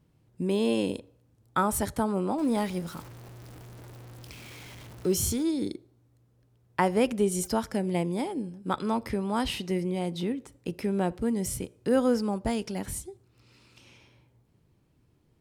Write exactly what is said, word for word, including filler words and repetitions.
Mais à un certain moment, on y arrivera. Aussi, avec des histoires comme la mienne, maintenant que moi, je suis devenue adulte et que ma peau ne s'est heureusement pas éclaircie,